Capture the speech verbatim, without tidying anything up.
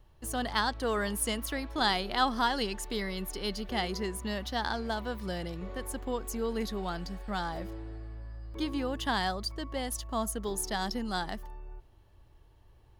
On outdoor and sensory play, our highly experienced educators nurture a love of learning that supports your little one to thrive. Give your child the best possible start in life.